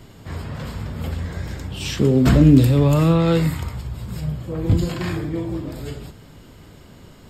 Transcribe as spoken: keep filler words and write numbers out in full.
Show बंद है भाई।